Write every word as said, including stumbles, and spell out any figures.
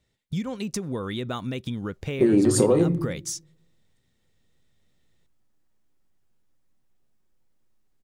You don't need to worry about making repairs or any upgrades.